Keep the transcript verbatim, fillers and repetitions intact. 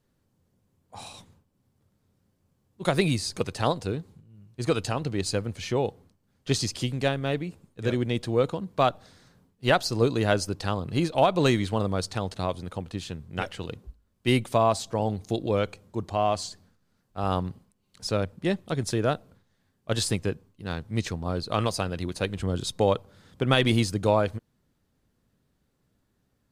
Oh. Look, I think he's got the talent to. He's got the talent to be a seven for sure. Just his kicking game maybe that yep. he would need to work on. But he absolutely has the talent. He's, I believe he's one of the most talented halves in the competition naturally. Yep. Big, fast, strong, footwork, good pass. Um, so, yeah, I can see that. I just think that, you know, Mitchell Moses, I'm not saying that he would take Mitchell Moses' spot, but maybe he's the guy.